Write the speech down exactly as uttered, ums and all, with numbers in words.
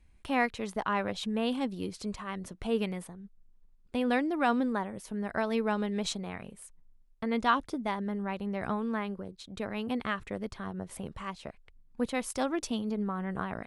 characters the Irish may have used in times of paganism. They learned the Roman letters from the early Roman missionaries and adopted them in writing their own language during and after the time of Saint Patrick, which are still retained in modern Irish.